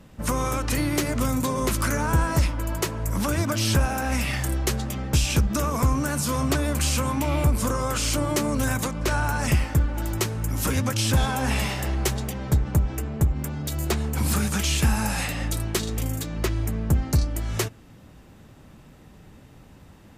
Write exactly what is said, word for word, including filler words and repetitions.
Потрібен був край, вибачай, що довго не дзвонив, чому, прошу, не питай. Вибачай, вибачай.